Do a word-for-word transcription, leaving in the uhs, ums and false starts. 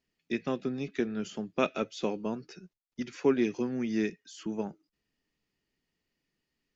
Étant donné qu'elles ne sont pas absorbantes, il faut les remouiller souvent.